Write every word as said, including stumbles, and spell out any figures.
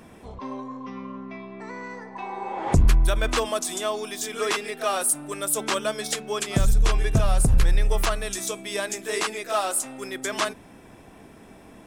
Jame poma jinya uli chilo inikas kuna sogola mishiboni ya sikombikas meningo faneli shobi ya ninte inikas kuni bema